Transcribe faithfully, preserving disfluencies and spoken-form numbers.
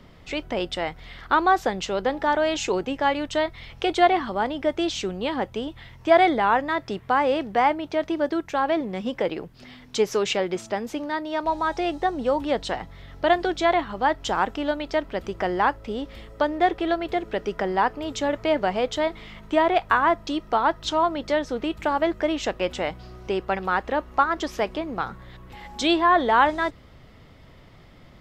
થઈ છે. આમાં સંશોધનકારોએ શોધી કાઢ્યું છે કે જ્યારે હવાની ગતિ શૂન્ય હતી ત્યારે લાળના ટીપાએ બે મીટરથી વધુ ટ્રાવેલ નહીં કર્યું, જે સોશિયલ ડિસ્ટન્સિંગના નિયમો માટે એકદમ યોગ્ય છે. પરંતુ જ્યારે હવા ચાર કિલોમીટર પ્રતિ કલાકથી પંદર કિલોમીટર પ્રતિ કલાકની ઝડપે વહે છે ત્યારે આ ટીપા છ મીટર સુધી ટ્રાવેલ કરી શકે છે, તે પણ માત્ર પાંચ સેકન્ડમાં. જી હા, લાળના